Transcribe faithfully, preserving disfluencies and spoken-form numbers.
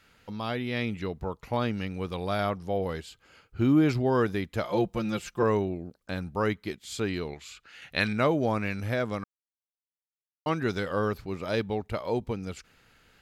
A mighty angel proclaiming with a loud voice, "Who is worthy to open the scroll and break its seals?" And no one in heaven or under the earth was able to open the scroll